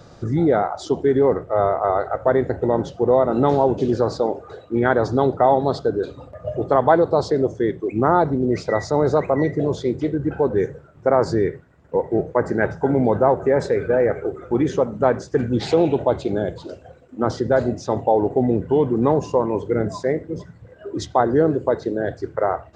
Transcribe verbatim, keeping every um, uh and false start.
via superior a, a quarenta quilômetros por hora, não há utilização em áreas não calmas. Quer dizer, o trabalho está sendo feito na administração exatamente no sentido de poder trazer o, o patinete como modal, que essa é a ideia, por, por isso a da distribuição do patinete na cidade de São Paulo como um todo, não só nos grandes centros, espalhando o patinete para